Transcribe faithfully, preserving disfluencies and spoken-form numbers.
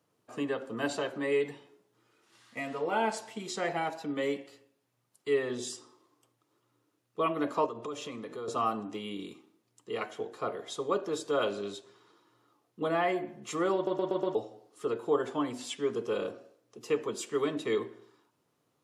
Cleaned up the mess I've made. And the last piece I have to make is what I'm going to call the bushing that goes on the, the actual cutter. So what this does is when I drilled for the quarter twenty screw that the, the tip would screw into,